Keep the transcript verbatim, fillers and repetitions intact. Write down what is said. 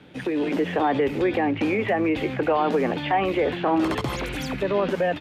We, we decided we're going to use our music for God, we're going to change our songs. It was about